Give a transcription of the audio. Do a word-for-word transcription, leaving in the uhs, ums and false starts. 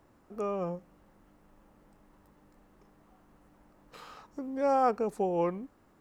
ก็มันยากอะฝน